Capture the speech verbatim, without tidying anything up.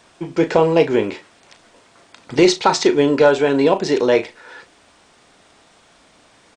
Rubicon leg ring. This plastic ring goes around the opposite leg